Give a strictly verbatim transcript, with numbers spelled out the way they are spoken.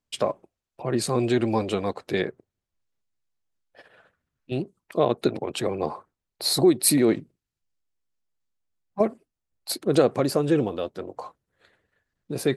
した。パリ・サンジェルマンじゃなくて、んあ、合ってんのかな、違うな。すごい強い。あ、つじゃあパリ・サンジェルマンで合ってんのか。で、世